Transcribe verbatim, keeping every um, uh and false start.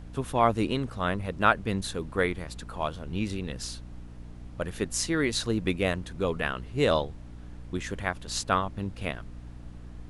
So far the incline had not been so great as to cause uneasiness, but if it seriously began to go downhill, we should have to stop and camp.